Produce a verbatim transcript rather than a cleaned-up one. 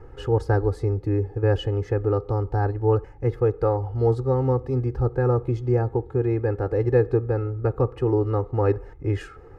és országos szintű verseny is ebből a tantárgyból egyfajta mozgalmat indíthat el a kisdiákok körében, tehát egyre többen bekapcsolódnak majd, és